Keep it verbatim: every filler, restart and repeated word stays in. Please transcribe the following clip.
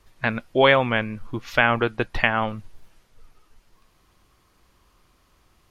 an oilman who founded the town.